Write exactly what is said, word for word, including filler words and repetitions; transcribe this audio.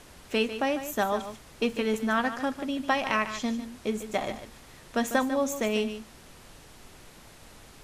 Faith by itself, if it is not accompanied by action, is dead. But some will say,